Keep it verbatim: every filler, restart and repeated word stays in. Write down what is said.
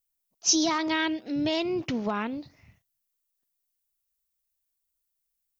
Ti angen mynd 'wan.